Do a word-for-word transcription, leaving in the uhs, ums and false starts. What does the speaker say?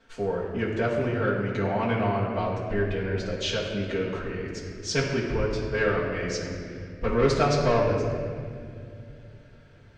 Four, you have definitely heard me go on and on about the beer dinners that Chef Nico creates. Simply put, they are amazing. But Roast House Club has